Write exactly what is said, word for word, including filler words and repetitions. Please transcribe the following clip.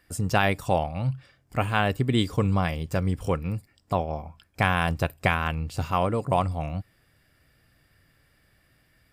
ตัดสินใจของประธานาธิบดีคนใหม่จะมีผลต่อการจัดการสภาวะโลกร้อนของ